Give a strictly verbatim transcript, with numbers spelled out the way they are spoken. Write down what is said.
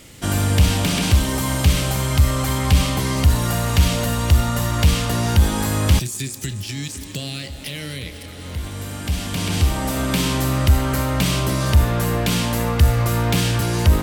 This is produced by Eric.